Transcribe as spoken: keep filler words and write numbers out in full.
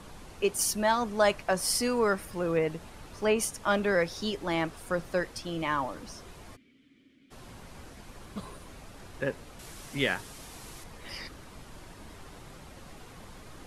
It smelled like a sewer fluid placed under a heat lamp for thirteen hours. That, yeah.